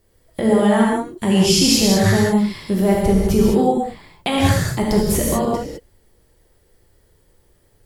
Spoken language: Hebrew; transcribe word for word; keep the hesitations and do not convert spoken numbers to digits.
לעולם האישי שלכם, ואתם תראו איך התוצאות